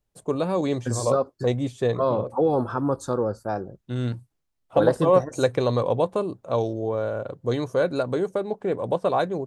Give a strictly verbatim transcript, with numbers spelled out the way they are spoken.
كلها ويمشي خلاص، ما بالظبط. يجيش تاني اه خلاص. هو محمد ثروت فعلا. امم محمد ولكن ثروت، تحس. لكن لما يبقى بطل او آه، بيومي فؤاد، لا بيومي فؤاد ممكن يبقى بطل عادي